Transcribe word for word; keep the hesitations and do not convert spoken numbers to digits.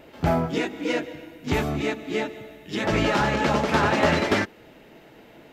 Yip, yip, yip, yip, yip, yippee-i-yo-ki-yay.